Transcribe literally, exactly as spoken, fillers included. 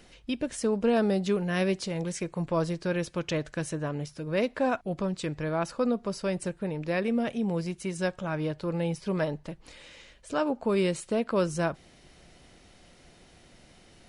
Ipak se ubraja među najveće engleske kompozitore s početka sedamnaestog veka, upamćen prevashodno po svojim crkvenim delima i muzici za klavijaturne instrumente. Slavu koju je stekao za